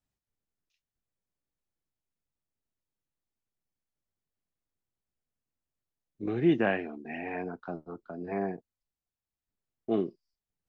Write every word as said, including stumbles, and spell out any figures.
無理だよね、なかなかね。うん。